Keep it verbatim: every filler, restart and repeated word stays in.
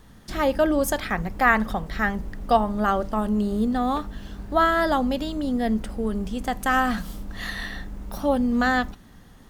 ชัยก็รู้สถานการณ์ของทางกองเราตอนนี้เนาะว่าเราไม่ได้มีเงินทุนที่จะจ้างคนมาก